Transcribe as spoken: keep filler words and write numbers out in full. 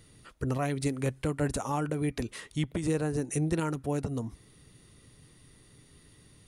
Pinarayi Vijayan get out അടിച്ച ആളുടെ വീട്ടിൽ ഇ പി ജയരാജൻ എന്തിനാണ് പോയതെന്നും